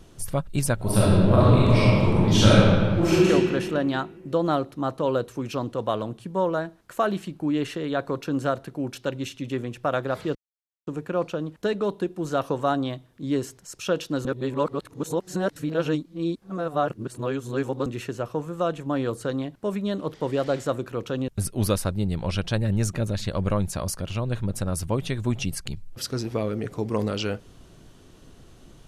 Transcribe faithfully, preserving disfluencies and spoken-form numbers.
i zakłócenia. Użycie określenia Donald Matole, twój rząd to balon Kibole kwalifikuje się jako czyn z artykułu czterdzieści dziewięć paragraf jeden wykroczeń. Tego typu zachowanie jest sprzeczne z i będzie się zachowywać, w mojej ocenie powinien odpowiadać za wykroczenie. Z uzasadnieniem orzeczenia nie zgadza się obrońca oskarżonych, mecenas Wojciech Wójcicki. Wskazywałem jako obrona, że